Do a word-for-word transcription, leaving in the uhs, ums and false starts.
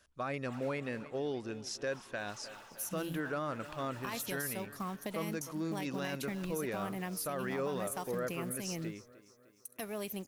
Wainamoinen, old and steadfast, thundered on upon his I feel journey so confident, from the gloomy like land of Poya, Sariola, forever misty. I really think